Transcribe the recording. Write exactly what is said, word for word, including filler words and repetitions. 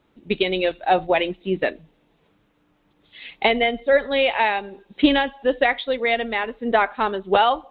beginning of, of wedding season. And then certainly um, peanuts, this actually ran in Madison dot com as well.